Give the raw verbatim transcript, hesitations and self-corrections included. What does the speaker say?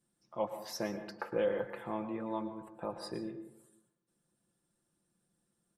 of Saint Clair County along with Pell City.